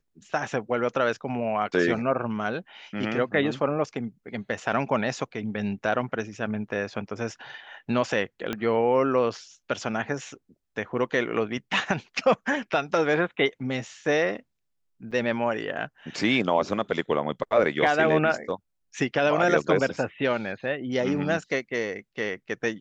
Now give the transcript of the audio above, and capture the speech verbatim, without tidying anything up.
sa- se vuelve otra vez como acción Sí. normal y Ujú, creo que ellos ujú. fueron los que em- empezaron con eso, que inventaron precisamente eso. Entonces, no sé, que yo los personajes, te juro que los vi tanto, tantas veces que me sé de memoria Sí, no, es una película muy padre. Yo sí cada la he una, visto sí, cada una de las varias veces. conversaciones, ¿eh? Y hay Ujú. unas que, que, que, que te